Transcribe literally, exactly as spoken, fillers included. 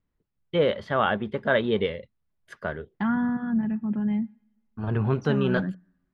で、シャワー浴びてから家で浸かる。ああ、なるほどね。まあでも本当に夏、そうなんです。